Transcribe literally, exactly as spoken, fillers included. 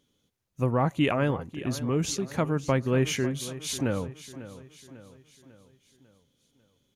The rocky island is mostly covered by glaciers, snow.